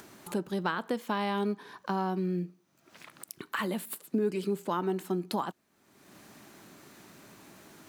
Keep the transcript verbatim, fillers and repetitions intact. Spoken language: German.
Für private Feiern ähm, alle möglichen Formen von Torten.